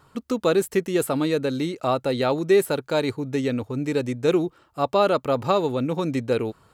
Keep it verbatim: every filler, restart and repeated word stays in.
ತುರ್ತು ಪರಿಸ್ಥಿತಿಯ ಸಮಯದಲ್ಲಿ ಆತ ಯಾವುದೇ ಸರ್ಕಾರಿ ಹುದ್ದೆಯನ್ನು ಹೊಂದಿರದಿದ್ದರೂ, ಅಪಾರ ಪ್ರಭಾವವನ್ನು ಹೊಂದಿದ್ದರು.